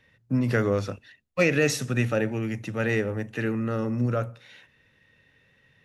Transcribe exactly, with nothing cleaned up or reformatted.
L'unica cosa. Poi il resto potevi fare quello che ti pareva, mettere un muro a